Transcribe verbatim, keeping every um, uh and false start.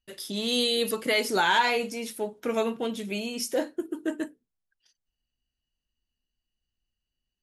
aqui, vou criar slides, vou provar meu ponto de vista.